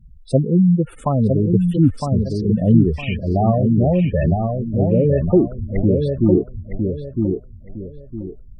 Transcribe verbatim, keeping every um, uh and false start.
some indefinable diffuseness in anguish allowed now and then a ray of hope pierced through it.